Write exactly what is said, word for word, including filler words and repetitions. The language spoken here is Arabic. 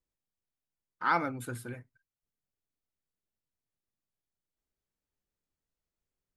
عمل مسلسلات.